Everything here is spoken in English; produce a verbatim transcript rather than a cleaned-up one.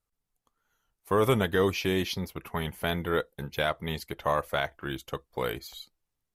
Further negotiations between Fender and Japanese guitar factories took place.